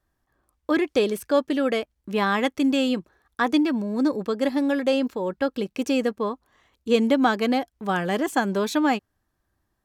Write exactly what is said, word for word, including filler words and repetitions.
ഒരു ടെലിസ്കോപ്പിലൂടെ വ്യാഴത്തിന്റെയും അതിന്റെ മൂന്ന് ഉപഗ്രഹങ്ങളുടെയും ഫോട്ടോ ക്ലിക്ക് ചെയ്തപ്പോ എൻറെ മകന് വളരെ സന്തോഷമായി.